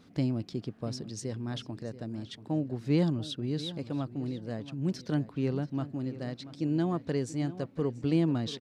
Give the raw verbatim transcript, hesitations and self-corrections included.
tenho aqui que posso dizer mais concretamente com o governo suíço é que é uma comunidade muito tranquila, uma comunidade que não apresenta problemas